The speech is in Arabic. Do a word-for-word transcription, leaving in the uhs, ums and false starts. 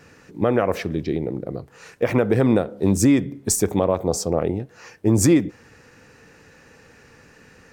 ما بنعرف شو اللي جاينا من الأمام. إحنا بهمنا نزيد استثماراتنا الصناعية، نزيد